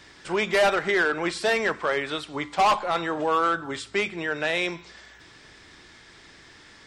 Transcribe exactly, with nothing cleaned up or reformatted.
As we gather here and we sing your praises, we talk on your word, we speak in your name,